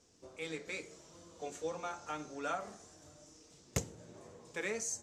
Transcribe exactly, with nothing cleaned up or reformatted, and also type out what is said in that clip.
L P con forma angular, tres